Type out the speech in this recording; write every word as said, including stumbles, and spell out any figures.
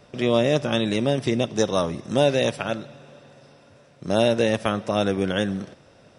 روايات عن الإمام في نقد الراوي، ماذا يفعل؟ ماذا يفعل طالب العلم